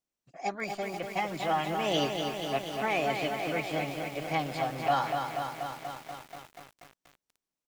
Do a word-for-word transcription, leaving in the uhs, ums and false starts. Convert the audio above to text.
Everything depends on me, but pray as if everything depends on God.